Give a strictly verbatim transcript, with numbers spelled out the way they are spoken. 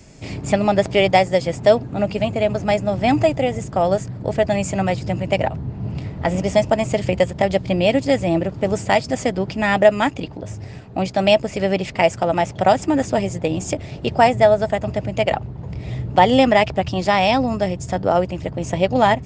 Sendo uma das prioridades da gestão, ano que vem teremos mais noventa e três escolas ofertando ensino médio de tempo integral. As inscrições podem ser feitas até o dia primeiro de dezembro pelo site da SEDUC na aba Matrículas, onde também é possível verificar a escola mais próxima da sua residência e quais delas ofertam tempo integral. Vale lembrar que para quem já é aluno da rede estadual e tem frequência regular,